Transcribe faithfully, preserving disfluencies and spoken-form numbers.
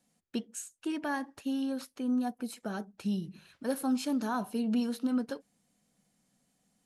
Pics की बात थी उस दिन या कुछ बात थी, मतलब फंक्शन था फिर भी उसने मतलब।